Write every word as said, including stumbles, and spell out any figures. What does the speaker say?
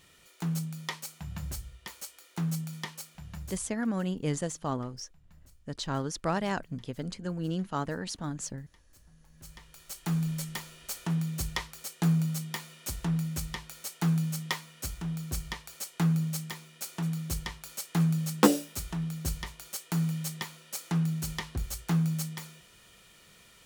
The ceremony is as follows. The child is brought out and given to the weaning father or sponsor.